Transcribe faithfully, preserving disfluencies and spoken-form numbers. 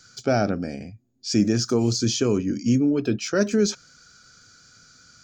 Spider-Man. See, this goes to show you, even with the treacherous